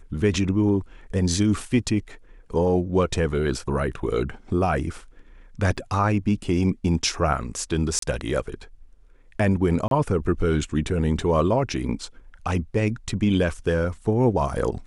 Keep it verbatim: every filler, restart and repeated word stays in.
vegetable and zoophytic, or whatever is the right word, life, that I became entranced in the study of it. And when Arthur proposed returning to our lodgings, I begged to be left there for a while